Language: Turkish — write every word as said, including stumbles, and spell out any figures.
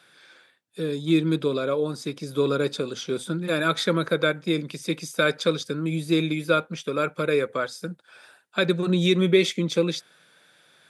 yirmi dolara, on sekiz dolara çalışıyorsun. Yani akşama kadar diyelim ki sekiz saat çalıştın mı yüz elli yüz altmış dolar para yaparsın. Hadi bunu yirmi beş gün çalıştın.